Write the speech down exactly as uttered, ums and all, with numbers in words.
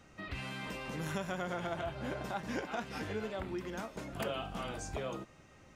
Anything I'm leaving out? Uh, on a scale